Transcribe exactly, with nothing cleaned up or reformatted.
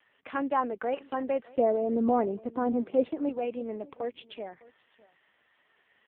come down the great sunbed stairway in the morning to find him patiently waiting in the porch chair.